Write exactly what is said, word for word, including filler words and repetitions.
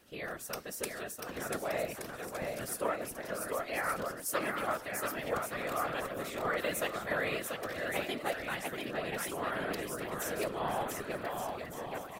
here. So this is just another way, another way to store this type of store. And some of you out there, some of you out there, I'm not really sure. It is like a very, it's like a very, I think like nice way to store. You can see them all, see them all.